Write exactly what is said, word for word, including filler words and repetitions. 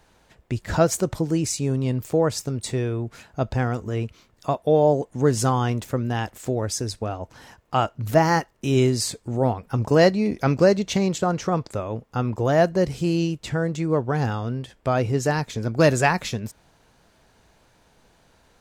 because the police union forced them to, apparently, uh, all resigned from that force as well. Uh, that is wrong. I'm glad you, I'm glad you changed on Trump, though. I'm glad that he turned you around by his actions. I'm glad his actions.